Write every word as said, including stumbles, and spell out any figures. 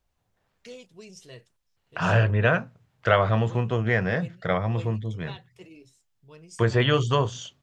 Kate Winslet. Ah, Eso. mira, trabajamos juntos bien, ¿eh? Buen, Trabajamos juntos buenísima bien. actriz. Buenísima Pues ellos actriz. dos.